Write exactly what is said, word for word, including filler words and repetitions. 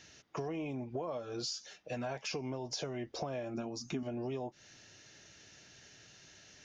Green was an actual military plan that was given real